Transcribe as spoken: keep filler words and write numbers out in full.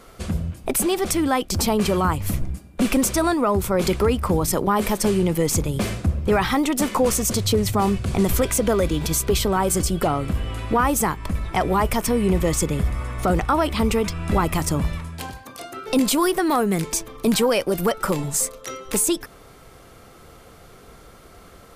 It's never too late to change your life. You can still enrol for a degree course at Waikato University. There are hundreds of courses to choose from and the flexibility to specialise as you go. Wise up at Waikato University. Phone oh eight hundred Waikato. Enjoy the moment. Enjoy it with Whip Cools. The secret